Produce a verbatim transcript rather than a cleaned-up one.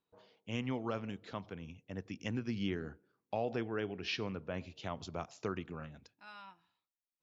annual revenue company, and at the end of the year, all they were able to show in the bank account was about thirty grand. Oh.